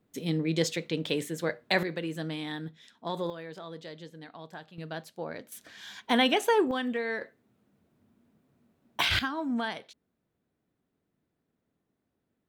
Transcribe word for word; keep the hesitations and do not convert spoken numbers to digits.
in redistricting cases where everybody's a man, all the lawyers, all the judges, and they're all talking about sports. And I guess I wonder how much